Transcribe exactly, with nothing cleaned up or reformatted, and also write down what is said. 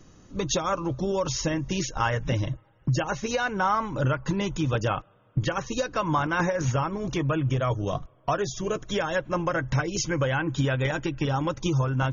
में चार रुकू और सैंतीस आयतें हैं। जासिया नाम रखने की वजह, जासिया का माना है जानू के बल गिरा हुआ, और इस सूरत की आयत नंबर अट्ठाईस में बयान किया गया कि क़यामत की हौलनाक